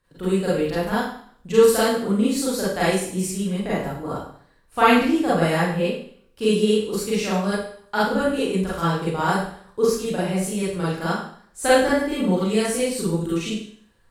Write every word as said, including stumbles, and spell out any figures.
توئی کا بیٹا تھا جو سن انیس سو ستائیس عیسوی میں پیدا ہوا۔ فائنڈلی کا بیان ہے کہ یہ اس کے شوہر اکبر کے انتقال کے بعد اس کی بحیثیت ملکہ سلطنت مغلیہ سے سبکدوشی